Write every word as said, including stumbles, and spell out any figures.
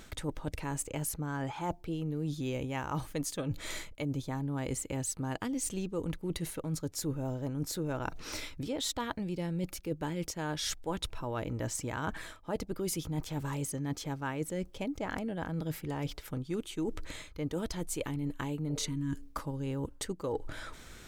Tour-Podcast erstmal Happy New Year. Ja, auch wenn es schon Ende Januar ist, erstmal alles Liebe und Gute für unsere Zuhörerinnen und Zuhörer. Wir starten wieder mit geballter Sportpower in das Jahr. Heute begrüße ich Nadja Weise. Nadja Weise kennt der ein oder andere vielleicht von YouTube, denn dort hat sie einen eigenen Channel Choreo to go.